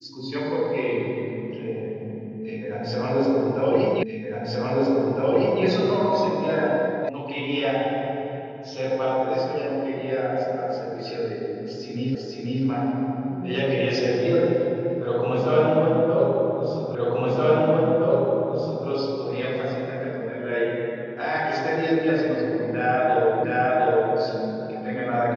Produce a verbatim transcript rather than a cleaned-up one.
discusión porque eh, eh, accionaron los computadores, eh, accionaron los computadores y eso no sentía, no quería ser parte de eso, ella no quería estar al servicio de sí, sí misma, ella quería ser libre, pero como estaba en un buen blog, nosotros, pero como estaba en un buen blog, nosotros podíamos fácilmente ponerle ahí, ah, que esté diez días inhospedados, sin que tenga nada